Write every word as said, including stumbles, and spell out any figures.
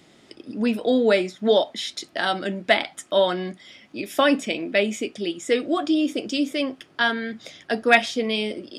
we've always watched um, and bet on fighting, basically. So what do you think? Do you think um, aggression is,